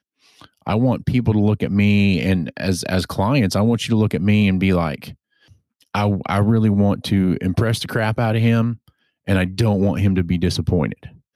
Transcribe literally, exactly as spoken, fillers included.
I want people to look at me, and as as clients, I want you to look at me and be like, I I really want to impress the crap out of him, and I don't want him to be disappointed.